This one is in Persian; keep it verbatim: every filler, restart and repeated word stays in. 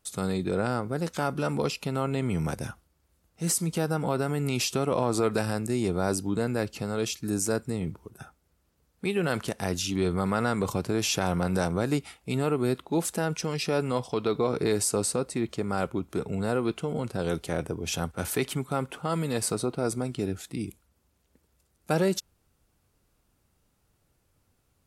دوستانه‌ای دارم ولی قبلا باش کنار نمی اومدم. حس می کردم آدم نیشدار و آزاردهنده‌ایه و از بودن در کنارش لذت نمی بردم. میدونم که عجیبه و منم به خاطر شرمندم، ولی اینا رو بهت گفتم چون شاید ناخودآگاه احساساتی که مربوط به اونه رو به تو منتقل کرده باشم و فکر میکنم تو هم این احساسات رو از من گرفتی. برای